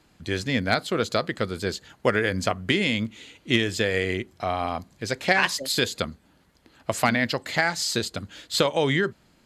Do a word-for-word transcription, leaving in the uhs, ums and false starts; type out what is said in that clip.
Disney and that sort of stuff, because it's this, what it ends up being is a uh, is a caste system, a financial caste system. So, oh, you're